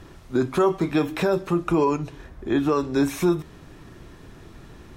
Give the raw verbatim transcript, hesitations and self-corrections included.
The Tropic of Capricorn is on the southern